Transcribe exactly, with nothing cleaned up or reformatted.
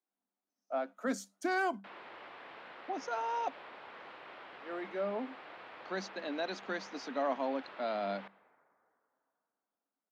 Uh, Chris Tim! What's up? Here we go. Chris, and that is Chris, the Cigaraholic. Uh,